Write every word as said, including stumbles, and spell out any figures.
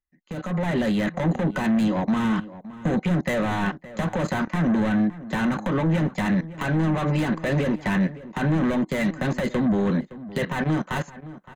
เกี่ยวกับรายละเอียดของโครงการนี้ออกมาผู้เพียงแต่ว่าจะก่อสร้างทางด่วนจากนครหลวงเวียงจันทน์ผ่านเมืองวังเวียงแขวงเวียงจันทน์ผ่านเมืองลงแจ้งแขวงไสสมบูรณ์และผ่านเมืองพัส